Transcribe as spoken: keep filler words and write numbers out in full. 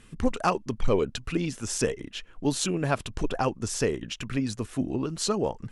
Put out the poet to please the sage will soon have to put out the sage to please the fool, and so on.